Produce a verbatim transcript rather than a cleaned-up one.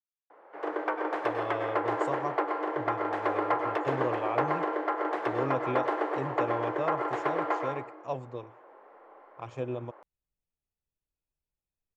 أنا بانصحك بال بالخبرة اللي عندي، وباقول لك لأ، أنت لو هتعرف تشارك، شارك أفضل، عشان لمّا